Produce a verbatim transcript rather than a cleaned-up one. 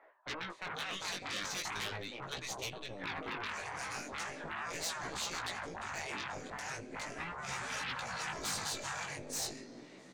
Di Palestina del mondo è specifico tra importante evento alle vostre sofferenze.